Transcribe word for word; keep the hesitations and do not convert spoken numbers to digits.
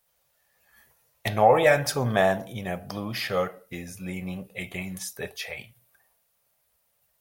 An oriental man in a blue shirt is leaning against a chain.